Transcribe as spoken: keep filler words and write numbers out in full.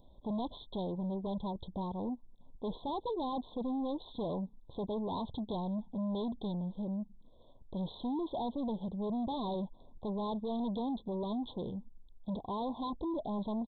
The next day, when they went out to battle, they saw the lad sitting there still, so they laughed again and made game of him. But as soon as ever they had ridden by, the lad ran again to the lime tree, and all happened as on the